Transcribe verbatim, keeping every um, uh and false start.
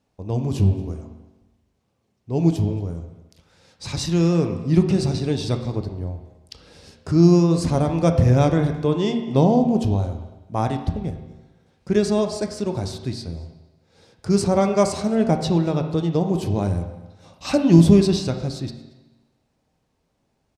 너무 좋은 거예요. 너무 좋은 거예요. 사실은 이렇게 사실은 시작하거든요. 그 사람과 대화를 했더니 너무 좋아요. 말이 통해. 그래서 섹스로 갈 수도 있어요. 그 사람과 산을 같이 올라갔더니 너무 좋아요. 한 요소에서 시작할 수 있어요.